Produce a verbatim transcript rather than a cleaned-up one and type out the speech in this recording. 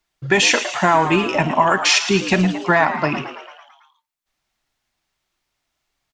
Bishop Proudie and Archdeacon Grantly.